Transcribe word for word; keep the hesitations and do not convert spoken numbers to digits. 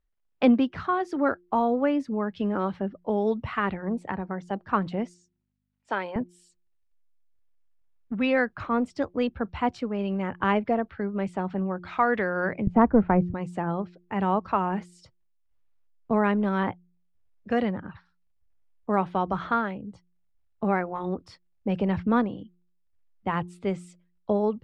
And because we're always working off of old patterns out of our subconscious, science, we are constantly perpetuating that I've got to prove myself and work harder and sacrifice myself at all costs, or I'm not good enough, or I'll fall behind, or I won't make enough money. That's this old